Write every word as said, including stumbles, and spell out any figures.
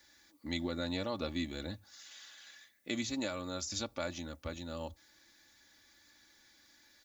mi guadagnerò da vivere? E vi segnalo nella stessa pagina, pagina otto,